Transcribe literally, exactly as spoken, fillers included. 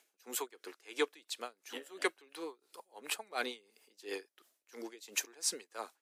중소기업들, 대기업도 있지만 중소기업들도 예. 엄청 많이 이제 중국에 진출을 했습니다.